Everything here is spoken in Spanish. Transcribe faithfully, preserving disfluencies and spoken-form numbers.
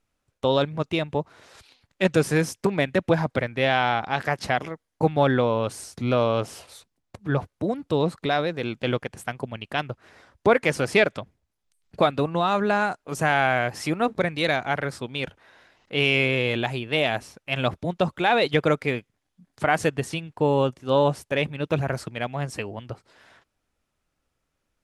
todo al mismo tiempo. Entonces tu mente pues aprende a, a cachar como los, los, los puntos clave del- de, lo que te están comunicando. Porque eso es cierto. Cuando uno habla, o sea, si uno aprendiera a resumir eh, las ideas en los puntos clave, yo creo que frases de cinco dos tres minutos las resumiéramos en segundos.